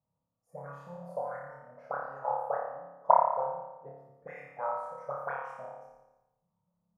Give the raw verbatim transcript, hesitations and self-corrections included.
Ces machines sont munies d'une chaudière à foyer, Crompton, équipée d'un surchauffage centre.